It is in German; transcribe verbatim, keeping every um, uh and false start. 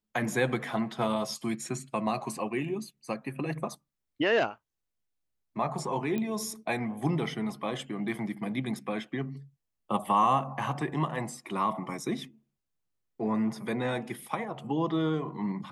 Ein sehr bekannter Stoizist war Marcus Aurelius. Sagt ihr vielleicht was? Ja, ja. Marcus Aurelius, ein wunderschönes Beispiel und definitiv mein Lieblingsbeispiel, äh, war, er hatte immer einen Sklaven bei sich. Und wenn er gefeiert wurde, um,